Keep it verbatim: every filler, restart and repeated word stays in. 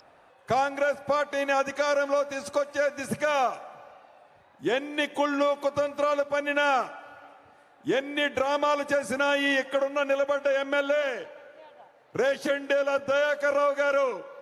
కాంగ్రెస్ పార్టీని అధికారంలో తీసుకొచ్చే దిశగా ఎన్ని కుళ్ళు కుతంత్రాలు పన్నినా, ఎన్ని డ్రామాలు చేసినా ఈ ఇక్కడున్న నిలబడ్డ MLA ration dealer Dayakar Rao గారు